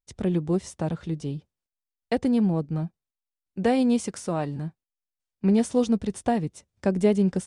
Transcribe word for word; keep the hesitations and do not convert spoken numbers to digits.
про любовь старых людей. Это не модно. Да и не сексуально. Мне сложно представить, как дяденька